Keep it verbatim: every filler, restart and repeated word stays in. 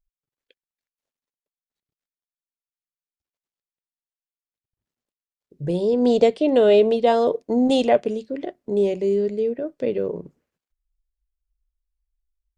Ve, mira que no he mirado ni la película ni he leído el libro, pero